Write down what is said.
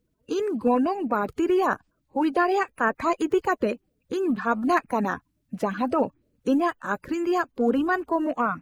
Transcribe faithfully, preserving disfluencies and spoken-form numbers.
ᱤᱧ ᱜᱚᱱᱚᱝ ᱵᱟᱹᱲᱛᱤ ᱨᱮᱭᱟᱜ ᱦᱩᱭᱫᱟᱲᱮᱭᱟᱜ ᱠᱟᱛᱷᱟ ᱤᱫᱤ ᱠᱟᱛᱮ ᱤᱧ ᱵᱷᱟᱵᱽᱱᱟᱜ ᱠᱟᱱᱟ ᱡᱟᱦᱟᱸ ᱫᱚ ᱤᱧᱟᱹᱜ ᱟᱹᱠᱷᱨᱤᱧ ᱨᱮᱭᱟᱜ ᱯᱚᱨᱤᱢᱟᱱ ᱠᱚᱢᱚᱜᱼᱟ ᱾